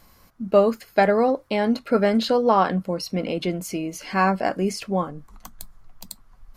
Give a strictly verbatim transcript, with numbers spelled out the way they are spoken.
Both federal and provincial law enforcement agencies have at least one.